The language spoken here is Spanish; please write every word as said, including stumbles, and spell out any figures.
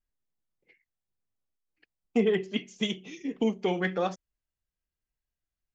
Sí, sí, justo me estaba